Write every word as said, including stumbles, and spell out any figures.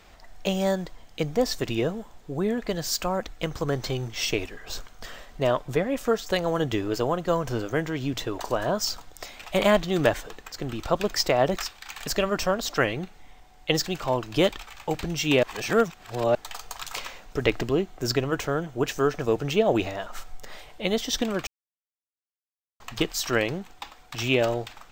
And in this video, we're going to start implementing shaders. Now, very first thing I want to do is I want to go into the renderutil class and add a new method. It's going to be public static, it's going to return a string, and it's going to be called getOpenGL. Sure, what? Predictably, this is going to return which version of OpenGL we have. And it's just going to return getString, G L,